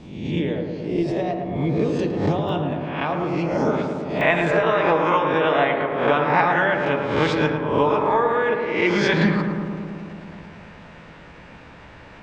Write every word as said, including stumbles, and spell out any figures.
Here is that you built a gun out of the earth. And instead of like a little bit of like gunpowder to push the bullet forward, it was a